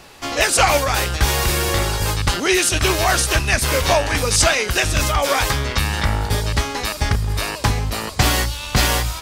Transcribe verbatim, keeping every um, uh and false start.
It's all right. We used to do worse than this before we were saved. This is all right.